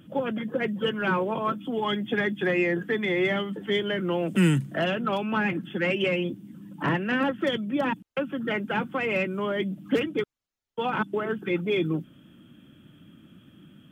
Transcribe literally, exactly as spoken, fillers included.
Auditor General what one church and say a feeling no and no man chray and I said be a president after no twenty four hours a day no